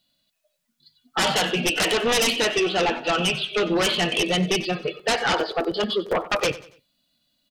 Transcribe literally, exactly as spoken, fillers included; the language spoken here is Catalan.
Els certificats administratius electrònics produeixen idèntics efectes als expedits en suport paper.